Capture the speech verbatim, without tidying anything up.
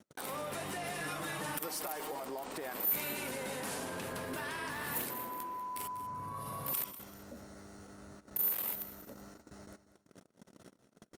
The statewide lockdown.